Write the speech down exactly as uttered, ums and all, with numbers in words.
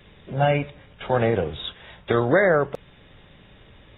night tornadoes. They're rare, but